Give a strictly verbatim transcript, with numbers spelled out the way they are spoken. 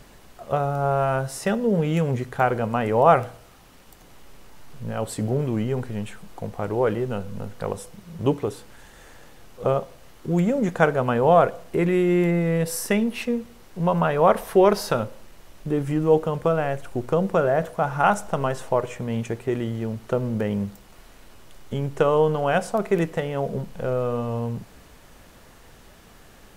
Uh, sendo um íon de carga maior, né, o segundo íon que a gente comparou ali na, naquelas duplas, uh, o íon de carga maior, ele sente uma maior força devido ao campo elétrico. O campo elétrico arrasta mais fortemente aquele íon também. Então não é só que ele tenha um, uh,